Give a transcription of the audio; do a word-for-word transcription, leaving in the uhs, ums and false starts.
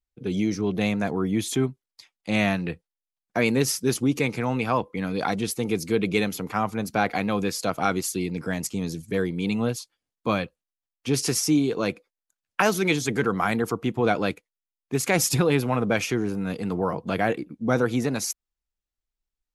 the usual Dame that we're used to. And I mean, this this weekend can only help. You know, I just think it's good to get him some confidence back. I know this stuff, obviously, in the grand scheme is very meaningless, but just to see, like, I also think it's just a good reminder for people that, like, this guy still is one of the best shooters in the in the world. Like, I whether he's in a